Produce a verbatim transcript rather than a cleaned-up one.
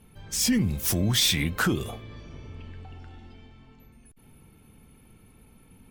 幸福时刻。